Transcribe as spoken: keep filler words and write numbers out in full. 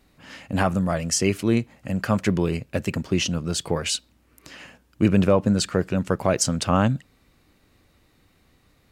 and have them riding safely and comfortably at the completion of this course. We've been developing this curriculum for quite some time,